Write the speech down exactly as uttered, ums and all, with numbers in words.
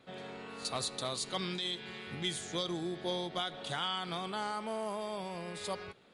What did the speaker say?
षष्ठ स्कंदे विश्वरूपोपाख्यान नाम सप्त